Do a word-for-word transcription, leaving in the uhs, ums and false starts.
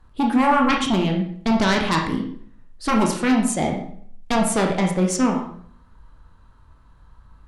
He grew a rich man and died happy, so his friends said, and said as they saw.